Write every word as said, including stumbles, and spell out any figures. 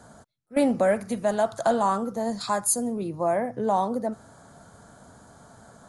Greenberg developed along the Hudson River long the